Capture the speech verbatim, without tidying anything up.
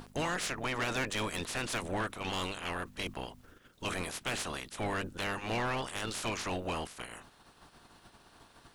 Or should we rather do intensive work among our people, looking especially toward their moral and social welfare?